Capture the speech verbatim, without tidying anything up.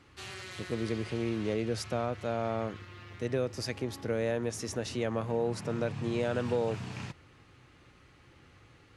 Řekl bych, že bychom ji měli dostat a teď jde o to, s jakým strojem, jestli s naší Yamahou standardní, anebo